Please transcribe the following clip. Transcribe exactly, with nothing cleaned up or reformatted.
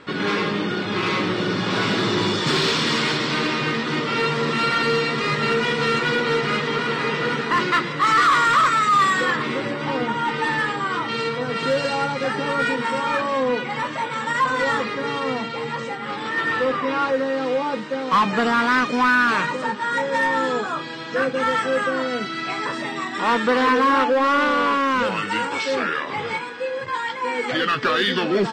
¡Hombre al agua! ¡Hombre al agua! ¡Maldita sea! ¿Quién ha caído?